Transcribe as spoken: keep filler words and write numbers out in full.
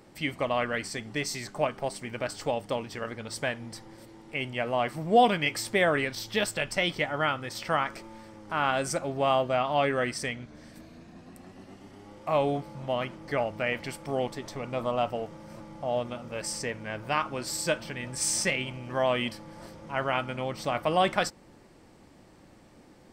if you've got iRacing, this is quite possibly the best twelve dollars you're ever going to spend in your life. What an experience just to take it around this track as well. They're iRacing. Oh my god, they have just brought it to another level on the sim there. That was such an insane ride around the Nordschleife. Like I